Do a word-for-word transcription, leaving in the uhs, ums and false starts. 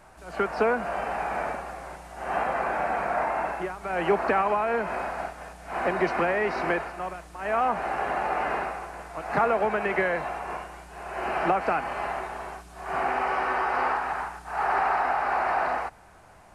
Der Schütze. Hier haben wir Jupp Derwall im Gespräch mit Norbert Meyer. Und Kalle Rummenigge läuft an.